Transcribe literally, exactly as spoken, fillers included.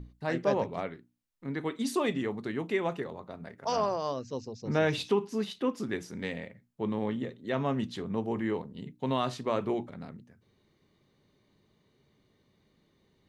タイパワーはある。で、これ、急いで読むと余計わけが分かんないから。ああ、そうそうそうそう。だから一つ一つですね、このや山道を登るように、この足場はどうかなみたいな。